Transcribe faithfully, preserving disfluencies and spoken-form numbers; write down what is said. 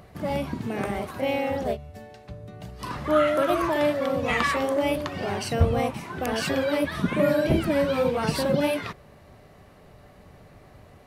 Play, my fair lady. Wooden clay will wash away, wash away, wash away. Wooden clay will wash away.